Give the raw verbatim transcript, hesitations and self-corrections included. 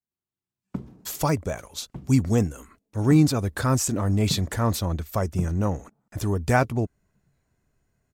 Fight battles. We win them. Marines are the constant our nation counts on to fight the unknown. And through adaptable